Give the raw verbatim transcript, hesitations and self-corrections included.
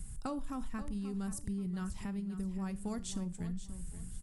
Oh, how happy you must be in not having either wife or children.